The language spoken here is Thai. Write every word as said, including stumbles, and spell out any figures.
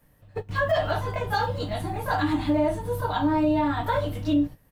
ถ้าเกิดว่าฉันเป็นเจ้าหญิงแล้วฉันไม่เสิร์ฟอาหารทะเลฉันจะเสิร์ฟอะไรอ่ะเจ้าหญิงจะกิน